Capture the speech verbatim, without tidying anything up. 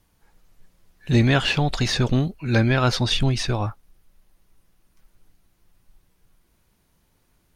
Les mères chantres y seront, la mère Ascension y sera.